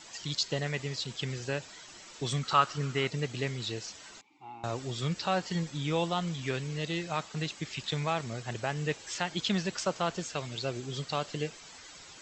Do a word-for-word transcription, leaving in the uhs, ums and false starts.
hiç denemediğimiz için ikimiz de uzun tatilin değerini bilemeyeceğiz. Ee, uzun tatilin iyi olan yönleri hakkında hiçbir fikrin var mı? Hani ben de sen ikimiz de kısa tatil savunuyoruz abi. Uzun tatili